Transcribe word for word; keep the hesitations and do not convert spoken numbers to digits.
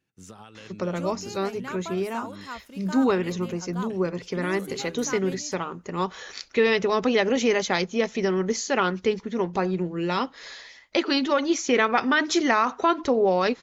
Truppa d'Aragosta, sono andati in crociera, due me ne sono prese, due, perché veramente, cioè tu sei in un ristorante, no? Che ovviamente quando paghi la crociera, cioè, ti affidano un ristorante in cui tu non paghi nulla, e quindi tu ogni sera va- mangi là quanto vuoi,